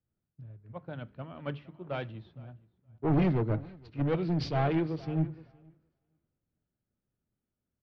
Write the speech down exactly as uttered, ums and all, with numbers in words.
É bem bacana, porque é uma, uma dificuldade isso, né? Horrível, cara. Os primeiros ensaios, assim,